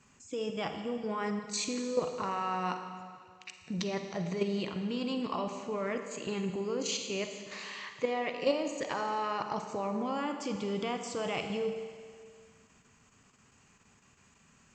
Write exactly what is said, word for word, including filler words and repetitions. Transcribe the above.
say that you want to uh, get the meaning of words in Google Sheets, there is uh, a formula to do that, so that you